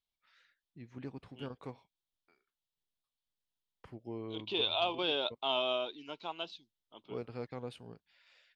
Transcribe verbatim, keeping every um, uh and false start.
Il voulait retrouver un corps pour. Euh, Ok, bah, en ah gros, ouais, euh, une incarnation, un peu. ouais, une réincarnation, ouais.